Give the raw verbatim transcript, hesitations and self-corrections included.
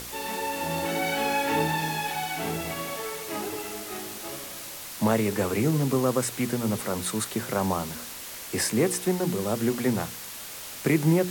Марья Гавриловна была воспитана на французских романах и, следственно, была влюблена. Предмет